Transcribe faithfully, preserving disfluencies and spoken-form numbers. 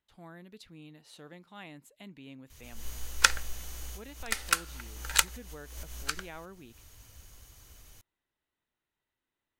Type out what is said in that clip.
torn between serving clients and being with family. What if I told you you could work a forty-hour week,